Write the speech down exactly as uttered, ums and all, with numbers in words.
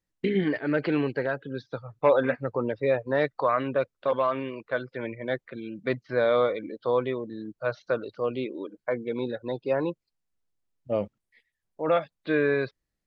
أماكن المنتجعات والاستخفاء اللي إحنا كنا فيها هناك. وعندك طبعا كلت من هناك البيتزا الإيطالي والباستا الإيطالي والحاجة جميلة هناك يعني. اه. ورحت